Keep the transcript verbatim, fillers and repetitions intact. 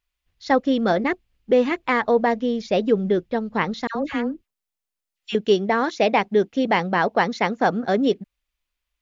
Sau khi mở nắp, bê hát a Obagi sẽ dùng được trong khoảng sáu tháng. Điều kiện đó sẽ đạt được khi bạn bảo quản sản phẩm ở nhiệt độ